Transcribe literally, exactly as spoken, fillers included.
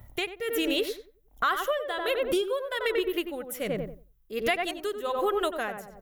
প্রত্যেকটা জিনিস আসল দামের দ্বিগুণ দামে বিক্রি করছেন। এটা কিন্তু জঘন্য কাজ।